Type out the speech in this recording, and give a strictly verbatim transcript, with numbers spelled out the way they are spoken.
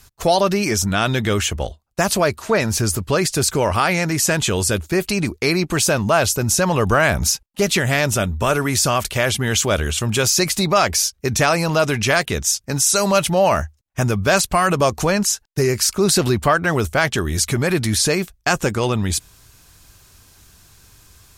Quality is non-negotiable. That's why Quince is the place to score high-end essentials at fifty to eighty percent less than similar brands. Get your hands on buttery soft cashmere sweaters from just sixty bucks, Italian leather jackets, and so much more. And the best part about Quince, they exclusively partner with factories committed to safe, ethical, and responsible.